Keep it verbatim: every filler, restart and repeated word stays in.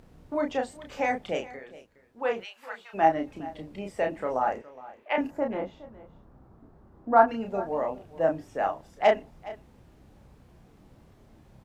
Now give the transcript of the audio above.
We're just caretakers, waiting for humanity to decentralize and finish running the world themselves. And